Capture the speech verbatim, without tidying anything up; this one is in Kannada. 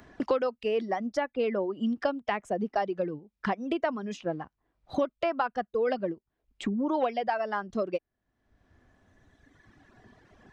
ಕೊಡೋಕೆ ಲಂಚ ಕೇಳೋ ಇನ್ಕಮ್ ಟ್ಯಾಕ್ಸ್ ಅಧಿಕಾರಿಗಳು ಖಂಡಿತ ಮನುಷ್ಯರಲ್ಲ, ಹೊಟ್ಟೆ ಬಾಕ ತೋಳಗಳು. ಚೂರು ಒಳ್ಳೇದಾಗಲ್ಲ ಅಂಥವ್ರಿಗೆ